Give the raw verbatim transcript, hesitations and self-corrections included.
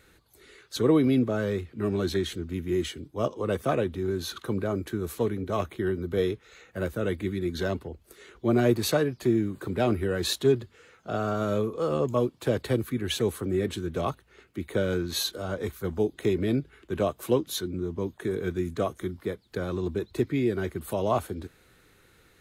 So what do we mean by normalization of deviation? Well, what I thought I'd do is come down to a floating dock here in the bay, and I thought I'd give you an example. When I decided to come down here, I stood uh, about uh, ten feet or so from the edge of the dock, because uh, if a boat came in, the dock floats, and the boat, uh, the dock could get uh, a little bit tippy, and I could fall off into